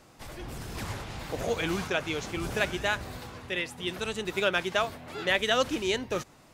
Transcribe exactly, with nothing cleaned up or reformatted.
Ojo, el ultra, tío. Es que el ultra quita trescientos ochenta y cinco. Me ha quitado, me ha quitado quinientos.